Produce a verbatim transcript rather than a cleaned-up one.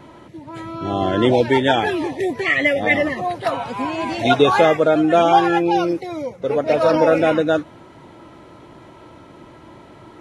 Nah, ini mobilnya. Nah, di desa Berandang, perbatasan Berandang dengan